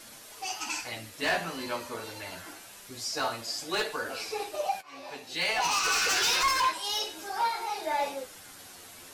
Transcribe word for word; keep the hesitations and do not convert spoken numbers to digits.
And definitely don't go to the man who's selling slippers and pajamas.